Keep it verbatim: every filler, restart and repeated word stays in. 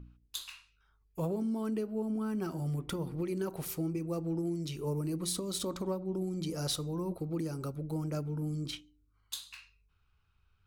Obummonde bw'omwana omuto bulina kufumbibwa bulungi olwo ne busoosootolwa bulungi asobole okubulya nga bugonda bulungi.